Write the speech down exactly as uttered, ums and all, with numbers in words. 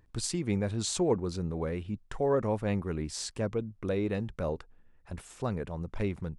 Perceiving that his sword was in the way, he tore it off angrily, scabbard, blade, and belt, and flung it on the pavement.